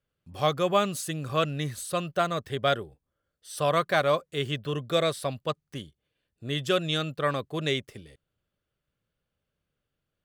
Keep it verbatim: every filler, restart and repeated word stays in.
ଭଗବାନ ସିଂହ ନିଃସନ୍ତାନ ଥିବାରୁ ସରକାର ଏହି ଦୁର୍ଗର ସମ୍ପତ୍ତି ନିଜ ନିୟନ୍ତ୍ରଣକୁ ନେଇଥିଲେ ।